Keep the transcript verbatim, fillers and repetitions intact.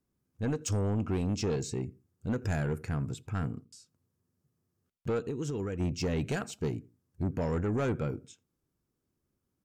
in a torn green jersey and a pair of canvas pants. But it was already Jay Gatsby, who borrowed a rowboat.